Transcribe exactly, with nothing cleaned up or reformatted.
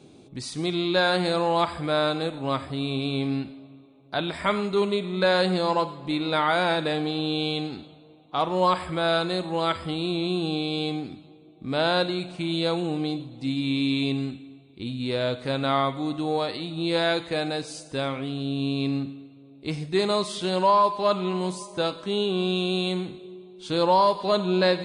بسم الله الرحمن الرحيم الحمد لله رب العالمين الرحمن الرحيم مالك يوم الدين إياك نعبد وإياك نستعين اهدنا الصراط المستقيم صراط الذين